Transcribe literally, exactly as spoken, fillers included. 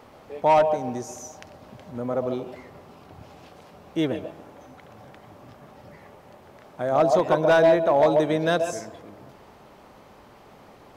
part in this memorable event. I also congratulate all the winners